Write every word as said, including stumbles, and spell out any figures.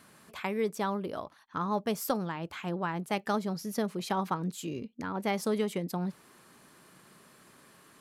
台日交流，然后被送来台湾，在高雄市政府消防局，然后在搜救犬中